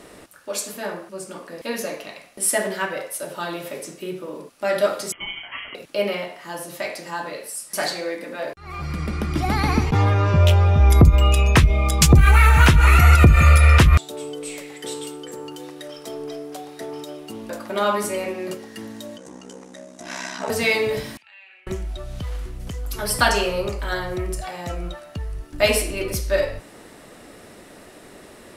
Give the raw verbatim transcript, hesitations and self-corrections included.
Watched the film. It was not good. It was okay. The Seven Habits of Highly Effective People by Doctor In it has effective habits. It's actually a really good book. When I was in, I was in, um, I was studying, and um, basically this book